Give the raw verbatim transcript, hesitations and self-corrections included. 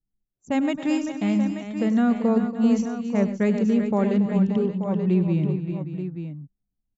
Cemeteries and synagogues have gradually fallen into oblivion.